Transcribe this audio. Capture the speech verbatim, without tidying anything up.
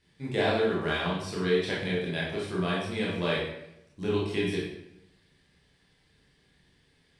gathered around Saray checking out the necklace reminds me of like little kids. If